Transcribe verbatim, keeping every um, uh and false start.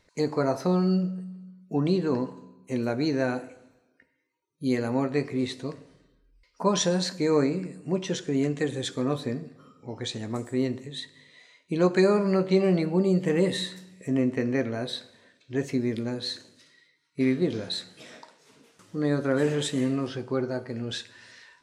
El corazón unido en la vida y el amor de Cristo, cosas que hoy muchos creyentes desconocen, o que se llaman creyentes, y lo peor, no tienen ningún interés en entenderlas, recibirlas y vivirlas. Una y otra vez el Señor nos recuerda que nos